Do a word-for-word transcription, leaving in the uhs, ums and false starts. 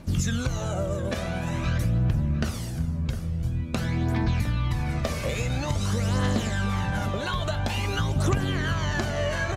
to love. Ain't no crime, Lord, there ain't no crime.